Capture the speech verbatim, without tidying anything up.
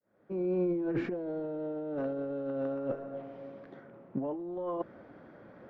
يشاء والله